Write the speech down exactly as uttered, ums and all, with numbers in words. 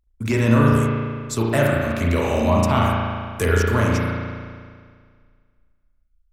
Get in early so everyone can go home on time. There's Grainger.